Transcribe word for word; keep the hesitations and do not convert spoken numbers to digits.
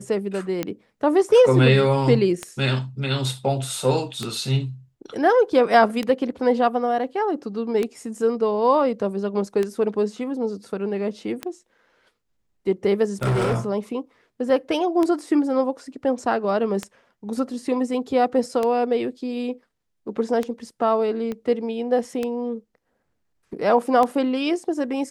ser a vida dele. Talvez tenha Ficou sido meio, feliz. meio, meio uns pontos soltos, assim. Não, que a a vida que ele planejava não era aquela, e tudo meio que se desandou, e talvez algumas coisas foram positivas, mas outras foram negativas. Ele teve as experiências Aham. lá, enfim. Mas é que tem alguns outros filmes, eu não vou conseguir pensar agora, mas alguns outros filmes em que a pessoa meio que. O personagem principal, ele termina assim. É um final feliz, mas é bem